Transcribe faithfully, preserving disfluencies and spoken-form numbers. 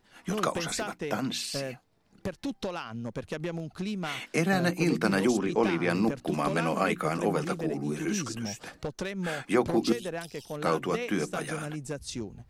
jotka osasivat tanssia. Eräänä iltana juuri Olivian nukkumaan menoaikaan ovelta kuului ryskytystä. Joku yritti tautua työpajaan.